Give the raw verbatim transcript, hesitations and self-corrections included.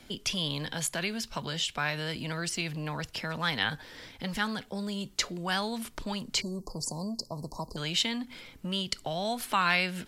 eighteen, a study was published by the University of North Carolina and found that only twelve point two percent of the population meet all five